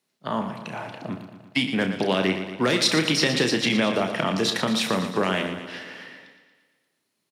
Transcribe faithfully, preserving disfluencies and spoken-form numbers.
Oh my God, I'm beaten and bloody. Writes to Ricky Sanchez at gmail dot com. This comes from Brian.